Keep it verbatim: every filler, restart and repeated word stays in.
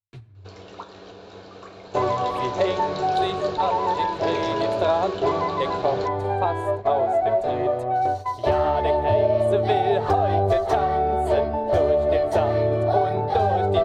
Sie hängt sich an den Tretdraht, der kommt fast aus dem Tritt. Ja, der Käse will heute tanzen, durch den Sand und durch die